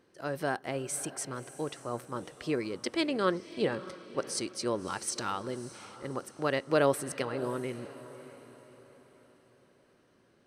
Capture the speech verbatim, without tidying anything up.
over a six-month or twelve-month period, depending on, you know, what suits your lifestyle and, and what's, what, what else is going on in